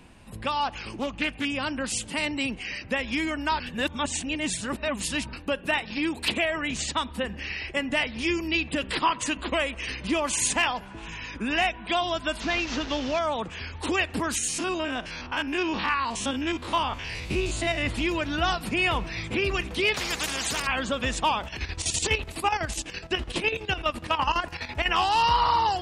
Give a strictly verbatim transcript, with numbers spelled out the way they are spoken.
God will give me understanding that you're not but that you carry something and that you need to consecrate yourself. Let go of the things of the world. Quit pursuing a, a new house, a new car. He said if you would love Him, He would give you the desires of His heart. Seek first the kingdom of God and all